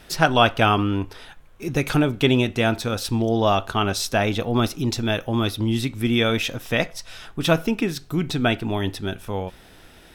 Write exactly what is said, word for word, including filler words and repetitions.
It's had like um they're kind of getting it down to a smaller kind of stage, almost intimate, almost music video-ish effect, which I think is good to make it more intimate for